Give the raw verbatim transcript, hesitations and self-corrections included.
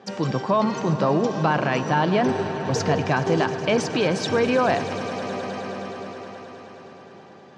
punto com punto a u barra Italian o scaricate la S B S Radio App.